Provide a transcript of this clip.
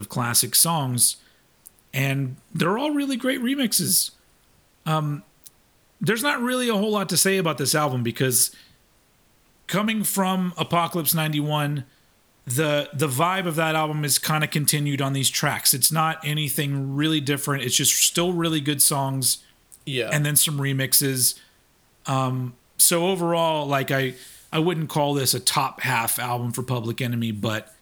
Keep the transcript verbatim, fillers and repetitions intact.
classic songs, and they're all really great remixes. Um, there's not really a whole lot to say about this album because coming from Apocalypse ninety-one, the the vibe of that album is kind of continued on these tracks. It's not anything really different. It's just still really good songs. Yeah. And then some remixes. Um, so overall, like I, I wouldn't call this a top half album for Public Enemy, but